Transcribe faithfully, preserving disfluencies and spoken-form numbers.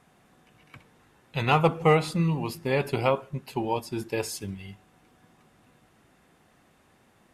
Another person was there to help him towards his destiny.